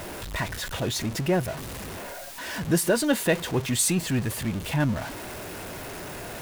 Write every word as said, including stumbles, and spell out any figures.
packed closely together. This doesn't affect what you see through the three D camera.